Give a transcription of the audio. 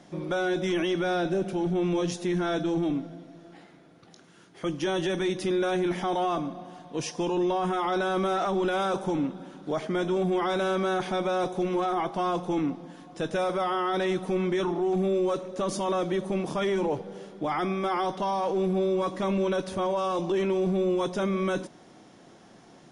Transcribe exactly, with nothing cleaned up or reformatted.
العباد عبادتهم واجتهادهم. حجاج بيت الله الحرام، اشكروا الله على ما أولاكم واحمدوه على ما حباكم وأعطاكم، تتابع عليكم بره واتصل بكم خيره، وعم عطاؤه وكملت فواضله وتمت